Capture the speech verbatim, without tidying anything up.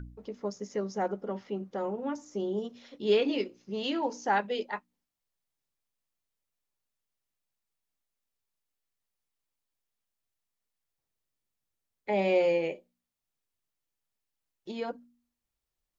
que fosse ser usado para um fim tão assim. E ele viu, sabe? a- é, e eu